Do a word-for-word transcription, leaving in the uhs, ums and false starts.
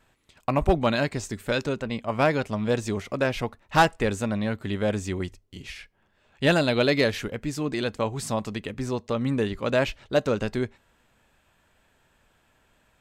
A napokban elkezdtük feltölteni a vágatlan verziós adások háttérzene nélküli verzióit is. Jelenleg a legelső epizód, illetve a huszonhatodik epizódtal mindegyik adás letölthető